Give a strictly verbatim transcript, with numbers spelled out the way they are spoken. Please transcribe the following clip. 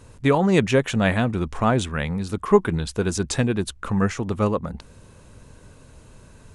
The only objection I have to the prize ring is the crookedness that has attended its commercial development.